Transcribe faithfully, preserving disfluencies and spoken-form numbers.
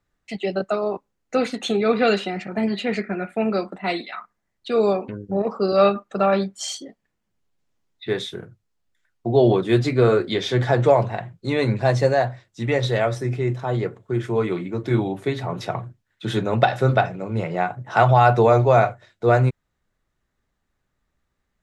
是觉得都都是挺优秀的选手，但是确实可能风格不太一样，就嗯，磨合不到一起。确实。不过我觉得这个也是看状态，因为你看现在，即便是 L C K，它也不会说有一个队伍非常强，就是能百分百能碾压。韩华夺完冠，夺完那